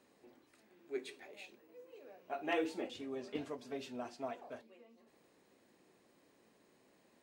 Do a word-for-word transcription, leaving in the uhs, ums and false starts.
Which patient? Uh, Mary Smith. She was in for observation last night, but